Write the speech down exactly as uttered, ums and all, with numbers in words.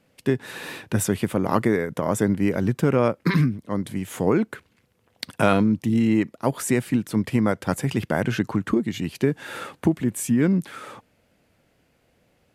dass solche Verlage da sind wie Alitera und wie Volk, ähm, die auch sehr viel zum Thema tatsächlich bayerische Kulturgeschichte publizieren.